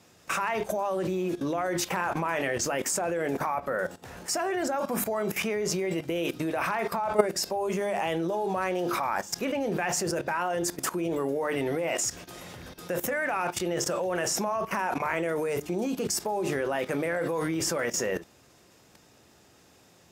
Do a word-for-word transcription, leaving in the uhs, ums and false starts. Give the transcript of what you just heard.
high quality, large cap miners like Southern Copper. Southern has outperformed peers year to date due to high copper exposure and low mining costs, giving investors a balance between reward and risk. The third option is to own a small cap miner with unique exposure like Amerigo Resources.